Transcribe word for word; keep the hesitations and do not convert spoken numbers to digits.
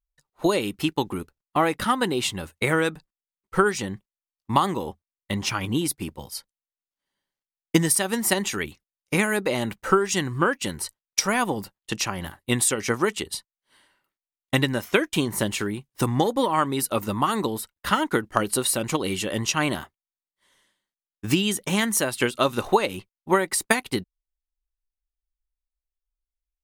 Hui people group are a combination of Arab, Persian, Mongol, and Chinese peoples. In the seventh century, Arab and Persian merchants traveled to China in search of riches. And in the thirteenth century, the mobile armies of the Mongols conquered parts of Central Asia and China. These ancestors of the Hui were expected